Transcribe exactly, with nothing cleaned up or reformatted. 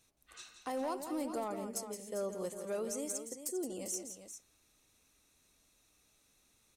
I want my garden to be filled with roses, petunias.